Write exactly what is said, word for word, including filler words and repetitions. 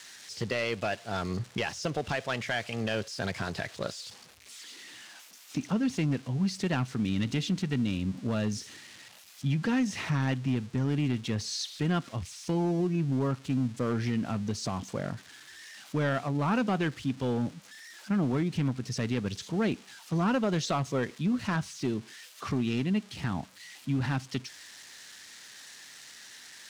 today. But um, yeah, simple pipeline tracking, notes, and a contact list. The other thing that always stood out for me, in addition to the name, was you guys had the ability to just spin up a fully working version of the software, where a lot of other people, I don't know where you came up with this idea, but it's great. A lot of other software, you have to create an account. You have to